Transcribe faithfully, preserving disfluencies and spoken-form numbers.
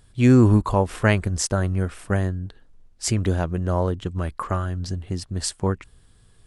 You who call Frankenstein your friend seem to have a knowledge of my crimes and his misfortunes.